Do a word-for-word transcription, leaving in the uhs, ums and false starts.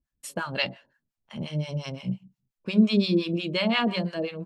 Stare. Ehm, quindi l'idea di andare in un